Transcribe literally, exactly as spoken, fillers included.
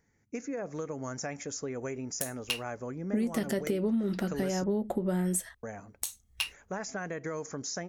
luyita katebo mu mpaka y'ab'okubanza.